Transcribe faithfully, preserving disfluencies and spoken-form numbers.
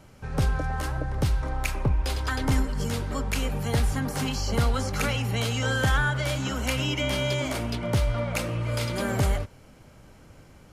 I knew you were given temptation, was craving. You love it, you hate it.